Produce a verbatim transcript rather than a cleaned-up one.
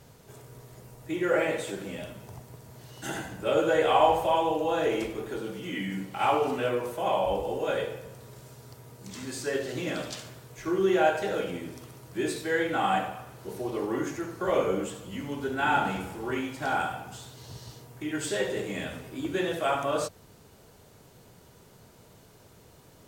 Peter answered him, though they all fall away because of you, I will never fall away. Jesus said to him, truly I tell you, this very night, before the rooster crows, you will deny me three times. Peter said to him, even if I must